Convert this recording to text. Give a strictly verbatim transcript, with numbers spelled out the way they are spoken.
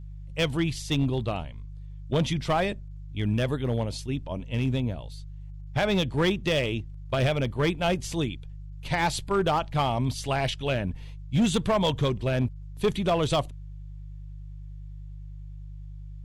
Every single dime. Once you try it, you're never going to want to sleep on anything else. Having a great day by having a great night's sleep. Casper.com slash Glenn. Use the promo code Glenn. fifty dollars off.